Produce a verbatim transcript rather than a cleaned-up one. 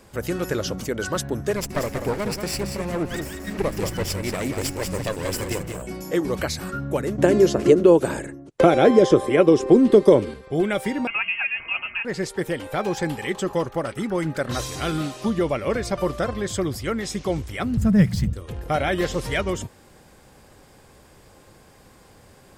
ofreciéndote las opciones más punteras para que tu hogar esté siempre a la última. Gracias por seguir ahí después de todo este tiempo. Eurocasa, cuarenta años haciendo hogar. Aray Asociados punto com, una firma especializados en derecho corporativo internacional, cuyo valor es aportarles soluciones y confianza de éxito. Aray Asociados.